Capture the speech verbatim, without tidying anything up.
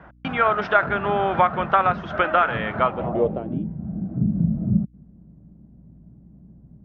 Eu nu știu dacă nu va conta la suspendare galbenul lui Otani.